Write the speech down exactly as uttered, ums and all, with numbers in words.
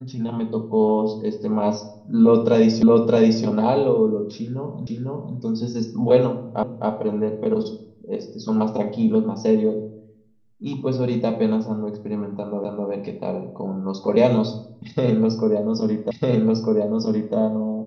China me tocó este más lo tradicio- lo tradicional o lo chino, chino, entonces es bueno a- aprender, pero este, son más tranquilos, más serios. Y pues ahorita apenas ando experimentando, a ver qué tal con los coreanos. En los coreanos ahorita, en los coreanos ahorita no.